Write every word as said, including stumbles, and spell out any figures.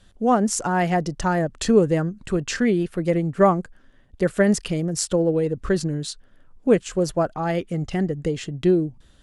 Once I had to tie up two of them to a tree for getting drunk. Their friends came and stole away the prisoners, which was what I intended they should do.